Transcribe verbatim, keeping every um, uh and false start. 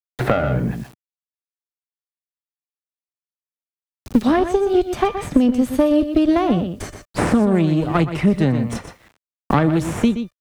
phone. Why didn't you text me to say you'd be late? Sorry, I couldn't. I was sick.